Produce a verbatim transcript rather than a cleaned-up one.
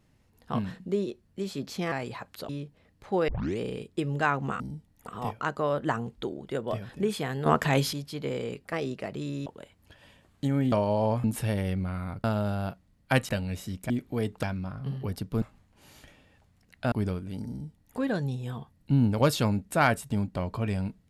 好、嗯哦，你你是请来合作配音乐嘛？吼、嗯，啊个朗读对无？你是安怎开始即、這個介意甲你的？因为有册嘛，呃，爱一段时间画单嘛，画、嗯、一本，呃，几多年？几多年哦？嗯，我上早一张图可能